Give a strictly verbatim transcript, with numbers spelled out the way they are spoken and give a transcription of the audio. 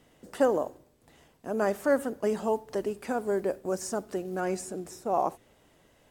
pillow. And I fervently hoped that he covered it with something nice and soft.